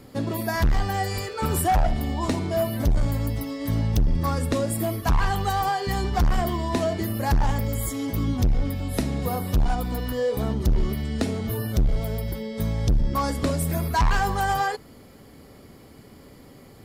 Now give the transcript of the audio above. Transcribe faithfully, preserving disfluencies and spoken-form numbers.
Lembro dela e não sei o meu canto. Nós dois cantávamos olhando a lua de prata. Sinto muito sua falta, meu amor, te amo tanto. Nós dois cantávamos